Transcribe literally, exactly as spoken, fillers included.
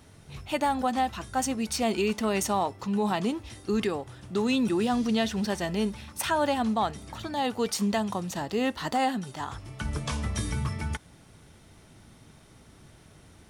해당 관할 바깥에 위치한 일터에서 근무하는 의료, 노인 요양 분야 종사자는 사흘에 한 번 코로나십구 진단 검사를 받아야 합니다.